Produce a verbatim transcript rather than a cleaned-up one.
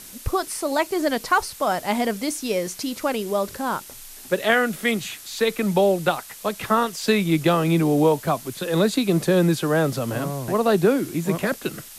puts selectors in a tough spot ahead of this year's T twenty World Cup. But Aaron Finch, second ball duck. I can't see you going into a World Cup with, unless you can turn this around somehow. Oh. What do they do? He's the well, captain.